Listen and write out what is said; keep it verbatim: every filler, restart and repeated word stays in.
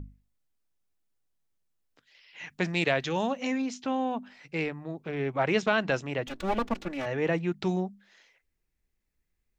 Pues mira, yo he visto eh, mu- eh, varias bandas. Mira, yo tuve la oportunidad de ver a YouTube